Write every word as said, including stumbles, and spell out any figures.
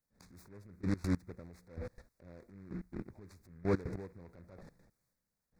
и сложно пережить, потому что э, им хочется более плотного контакта